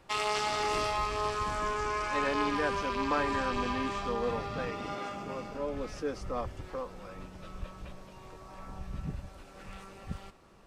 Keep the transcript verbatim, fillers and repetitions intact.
And I mean, that's a minor, minutiae little thing. So let's roll assist off the front leg.